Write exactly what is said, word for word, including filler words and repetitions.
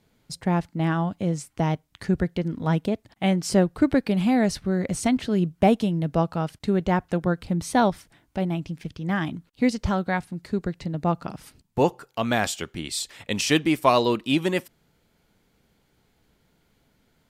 draft now is that Kubrick didn't like it. And so Kubrick and Harris were essentially begging Nabokov to adapt the work himself by nineteen fifty-nine. Here's a telegraph from Kubrick to Nabokov. Book a masterpiece and should be followed even if